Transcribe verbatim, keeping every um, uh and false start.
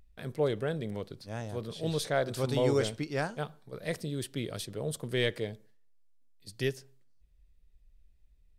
employer branding wordt het. Ja, ja, het wordt een onderscheidend het wordt vermogen. Een U S P, ja? Ja, het wordt echt een U S P. Als je bij ons komt werken, is dit